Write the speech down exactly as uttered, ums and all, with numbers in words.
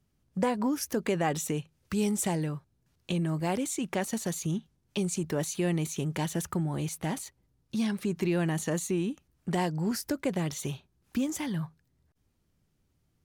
Da gusto quedarse, piénsalo. En hogares y casas así, en situaciones y en casas como estas, y anfitrionas así, da gusto quedarse, piénsalo.